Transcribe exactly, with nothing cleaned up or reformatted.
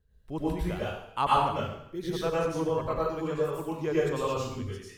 পত্রিকা আপনার পেশাদার জীবন হঠাৎ করে যেন ফুটিয়ে চলা শুরু হয়েছে।